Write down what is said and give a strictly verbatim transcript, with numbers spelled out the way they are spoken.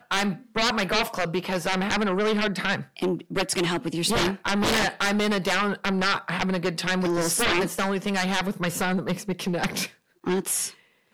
I brought my golf club because I'm having a really hard time. And Brett's going to help with your swing? Yeah, I'm in a, I'm in a down, I'm not having a good time with the swing. It's the only thing I have with my son that makes me connect. That's...